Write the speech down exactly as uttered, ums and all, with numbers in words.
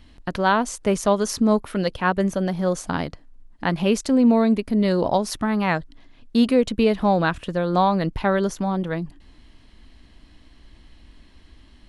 At last they saw the smoke from the cabins on the hillside, and hastily mooring the canoe, all sprang out, eager to be at home after their long and perilous wandering.